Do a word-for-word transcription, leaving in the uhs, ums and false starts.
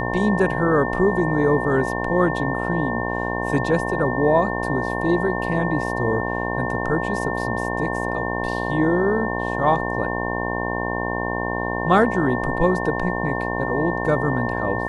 beamed at her approvingly over his porridge and cream, suggested a walk to his favorite candy store and the purchase of some sticks of pure chocolate. Marjorie proposed a picnic at Old Government House,